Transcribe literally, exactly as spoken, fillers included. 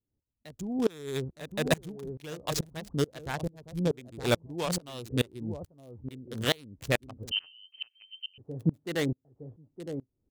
Er du, øh, er du, er du glad og tilfreds med, at der er den her klimavenlige, eller kunne du også have noget med en, en ren klatrer? Altså, jeg synes, det der, altså, jeg synes, det der